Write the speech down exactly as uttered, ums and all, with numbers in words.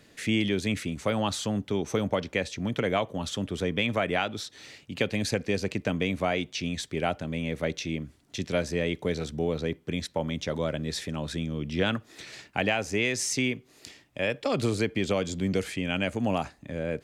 filhos, enfim, foi um assunto, foi um podcast muito legal, com assuntos aí bem variados e que eu tenho certeza que também vai te inspirar, também vai te... te trazer aí coisas boas aí, principalmente agora nesse finalzinho de ano. Aliás, esse... É, todos os episódios do Endorfina, né? Vamos lá. É,